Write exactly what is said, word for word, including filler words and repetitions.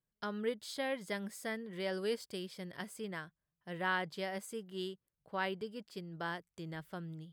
Amritsar ꯖꯪꯁꯟ railway station ꯑꯁꯤꯅ ꯔꯥꯖ꯭ꯌ ꯑꯁꯤꯒꯤ ꯈ꯭ꯋꯥꯏꯗꯒꯤ ꯆꯤꯟꯕ ꯇꯤꯟꯅꯐꯝꯅꯤ꯫